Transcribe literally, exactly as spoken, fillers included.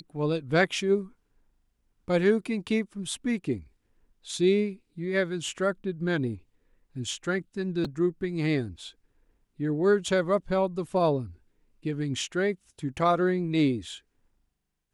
Will it vex you? But who can keep from speaking? See, you have instructed many, and strengthened the drooping hands. Your words have upheld the fallen, giving strength to tottering knees.